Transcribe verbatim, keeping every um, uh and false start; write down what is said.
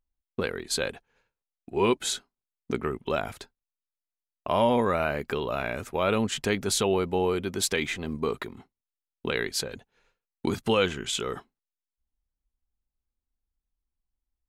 Larry said. Whoops, the group laughed. All right, Goliath, why don't you take the soy boy to the station and book him? Larry said. With pleasure, sir.